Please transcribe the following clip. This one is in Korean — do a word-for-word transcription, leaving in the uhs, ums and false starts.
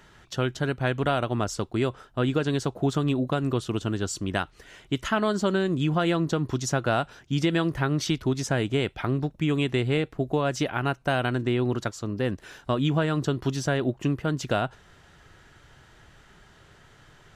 절차를 밟으라라고 맞섰고요. 어, 이 과정에서 고성이 오간 것으로 전해졌습니다. 이 탄원서는 이화영 전 부지사가 이재명 당시 도지사에게 방북 비용에 대해 보고하지 않았다라는 내용으로 작성된 어, 이화영 전 부지사의 옥중 편지가